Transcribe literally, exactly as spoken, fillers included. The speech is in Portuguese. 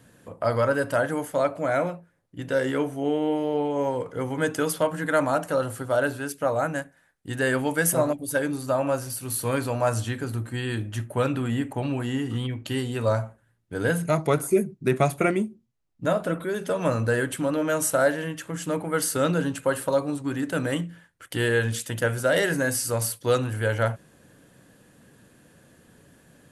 Agora de tarde eu vou falar com ela e daí eu vou eu vou meter os papos de Gramado, que ela já foi várias vezes pra lá, né? E daí eu vou ver se ela não Ah, consegue nos dar umas instruções ou umas dicas do que de quando ir, como ir e em o que ir lá. Beleza? ah, pode ser. Daí passa pra mim. Não, tranquilo então, mano. Daí eu te mando uma mensagem, a gente continua conversando, a gente pode falar com os guri também, porque a gente tem que avisar eles, né, esses nossos planos de viajar.